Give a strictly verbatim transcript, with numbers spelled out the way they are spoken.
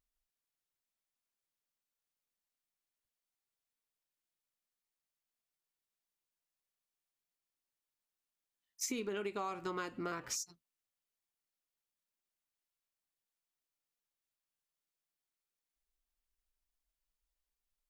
Sì, me lo ricordo Mad Max.